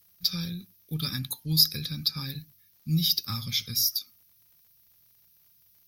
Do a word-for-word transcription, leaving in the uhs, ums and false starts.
Teil oder ein Großelternteil nicht arisch ist.